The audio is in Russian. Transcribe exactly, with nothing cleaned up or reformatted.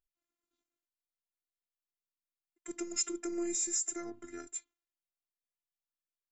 Потому что это моя сестра, блядь.